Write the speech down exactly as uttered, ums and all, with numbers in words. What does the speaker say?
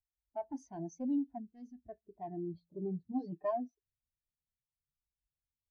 Va passar la seva infantesa practicant amb instruments musicals